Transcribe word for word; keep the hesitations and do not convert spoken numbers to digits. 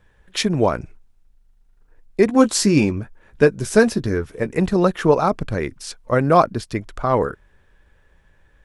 Section one. It would seem that the sensitive and intellectual appetites are not distinct powers.